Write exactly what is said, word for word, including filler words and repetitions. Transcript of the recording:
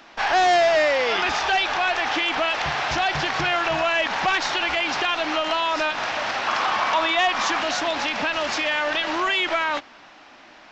Hey! A mistake by the keeper, tried to clear it away, bashed it against Adam Lallana on the edge of the Swansea penalty area, and it rebounds.